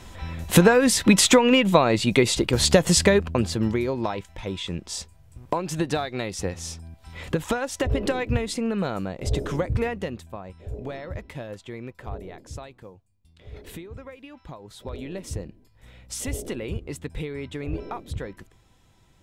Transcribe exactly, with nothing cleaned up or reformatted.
For those, we'd strongly advise you go stick your stethoscope on some real-life patients. On to the diagnosis. The first step in diagnosing the murmur is to correctly identify where it occurs during the cardiac cycle. Feel the radial pulse while you listen. Systole is the period during the upstroke of